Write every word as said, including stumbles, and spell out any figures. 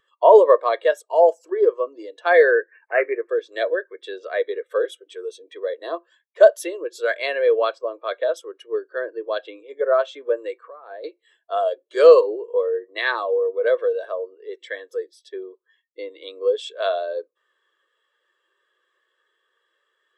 all of our podcasts, all three of them, the entire iBeta First network, which is iBeta First, which you're listening to right now, Cutscene, which is our anime watch-along podcast, which we're currently watching Higurashi When They Cry, uh, Go, or Now, or whatever the hell it translates to in English, uh,